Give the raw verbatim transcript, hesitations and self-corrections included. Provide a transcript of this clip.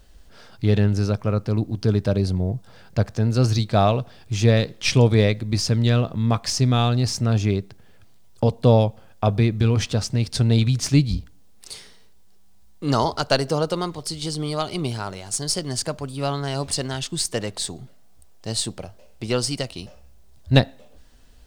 jeden ze zakladatelů utilitarismu, tak ten zas říkal, že člověk by se měl maximálně snažit o to, aby bylo šťastných co nejvíc lidí. No a tady tohle to mám pocit, že zmiňoval i Mihály. Já jsem se dneska podíval na jeho přednášku z TEDxu. To je super. Viděl jsi ji taky? Ne.